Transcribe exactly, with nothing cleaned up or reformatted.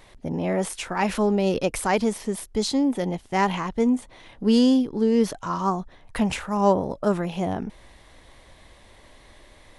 The merest trifle may excite his suspicions, and if that happens, we lose all control over him.